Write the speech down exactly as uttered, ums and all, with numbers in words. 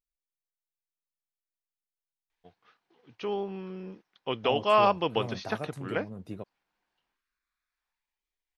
좀, 어, 어, 너가 좋아. 한번 먼저 그러면 나 시작해 같은 볼래? 경우는 네가